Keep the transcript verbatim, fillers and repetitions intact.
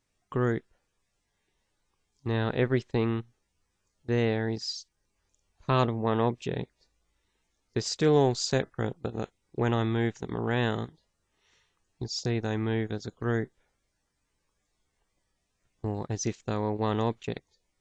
group. Now everything there is part of one object. They're still all separate, but when I move them around, you see they move as a group, or as if they were one object.